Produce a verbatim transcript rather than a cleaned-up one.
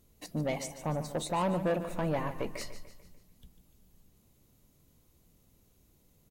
west fan it folsleine wurk fan Japicx.